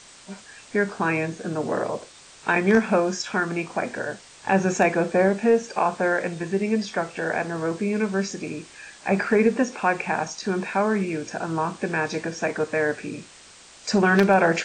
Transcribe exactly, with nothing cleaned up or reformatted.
your clients in the world. I'm your host, Harmony Quaker. As a psychotherapist, author, and visiting instructor at Naropa University, I created this podcast to empower you to unlock the magic of psychotherapy. To learn about our